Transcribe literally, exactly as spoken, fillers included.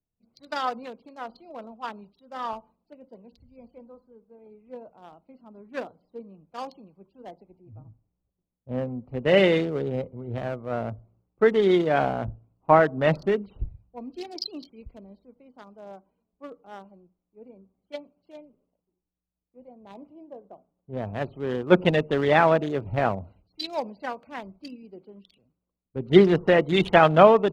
知道你有听到新闻的话，你知道这个整个事件现在都是最热啊、呃，非常的热，所以你很高兴你会住在这个地方。And today we we have a pretty uh, hard message. 我们今天的信息可能是非常的不呃很有点先先有点难听得懂。Yeah, as we're looking at the reality of hell. 因为我们是要看地狱的真实。But Jesus said, "You shall know the